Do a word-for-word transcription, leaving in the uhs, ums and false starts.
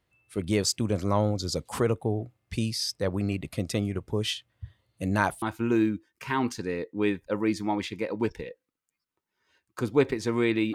forgive student loans is a critical piece that we need to continue to push and not. If Lou countered it with a reason why we should get a whippet, because whippets are really